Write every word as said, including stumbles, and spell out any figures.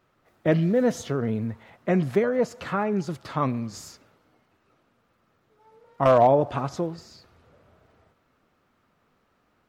administering, and various kinds of tongues. Are all apostles?